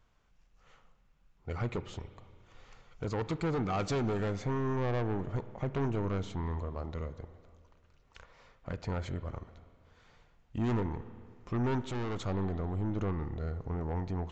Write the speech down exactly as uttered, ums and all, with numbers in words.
내가 할 게 없으니까. 그래서 어떻게든 낮에 내가 생활하고 활동적으로 할 수 있는 걸 만들어야 됩니다. 파이팅 하시기 바랍니다. 이은혜님, 불면증으로 자는 게 너무 힘들었는데 오늘 웡디 목